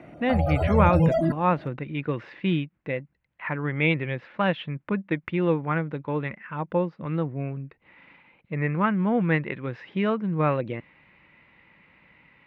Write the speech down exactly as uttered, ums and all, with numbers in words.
Then he drew out the claws of the eagle's feet that had remained in his flesh and put the peel of one of the golden apples on the wound, and in one moment it was healed and well again.